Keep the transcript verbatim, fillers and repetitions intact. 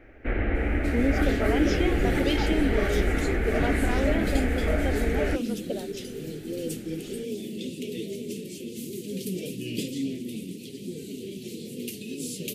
L'Inter València va créixer en dos i va traure un resultat menor dels esperats.